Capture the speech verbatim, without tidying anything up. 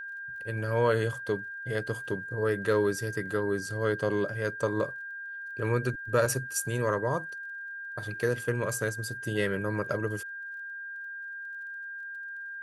ان هو يخطب هي تخطب، هو يتجوز هي تتجوز، هو يطلق هي تطلق، لمدة بقى ست سنين ورا بعض. عشان كده الفيلم اصلا اسمه ست ايام، ان هم اتقابلوا في